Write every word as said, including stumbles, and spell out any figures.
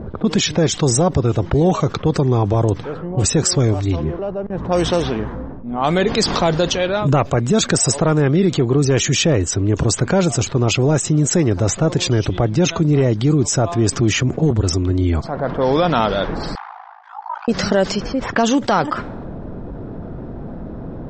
Кто-то считает, что Запад — это плохо, кто-то наоборот. У всех свое мнение. Да, поддержка со стороны Америки в Грузии ощущается. Мне просто кажется, что наши власти не ценят достаточно эту поддержку, не реагируют соответствующим образом на нее. Скажу так.